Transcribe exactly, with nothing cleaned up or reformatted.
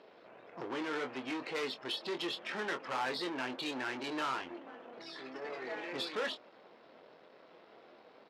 a winner of the U K's prestigious Turner Prize in nineteen ninety-nine. His first